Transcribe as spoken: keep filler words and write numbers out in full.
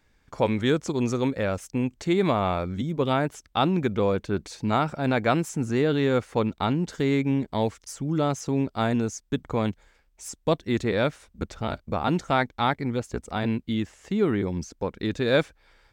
Kommen wir zu unserem ersten Thema. Wie bereits angedeutet, nach einer ganzen Serie von Anträgen auf Zulassung eines Bitcoin-Spot-E T F betra- beantragt ARK Invest jetzt einen Ethereum-Spot-E T F.